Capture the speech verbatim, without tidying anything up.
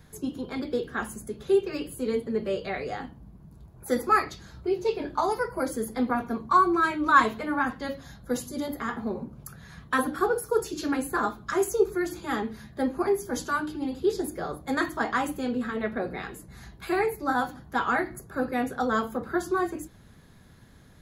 speaking and debate classes to K through eight students in the Bay Area. Since March, we've taken all of our courses and brought them online, live, interactive for students at home. As a public school teacher myself, I've seen firsthand the importance for strong communication skills, and that's why I stand behind our programs. Parents love that our programs allow for personalized experience.